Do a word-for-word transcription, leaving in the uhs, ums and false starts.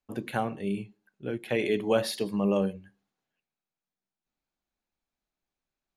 of the county, located west of Malone.